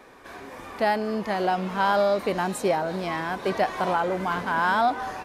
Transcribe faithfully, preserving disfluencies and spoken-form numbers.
Dan dalam hal finansialnya tidak terlalu mahal.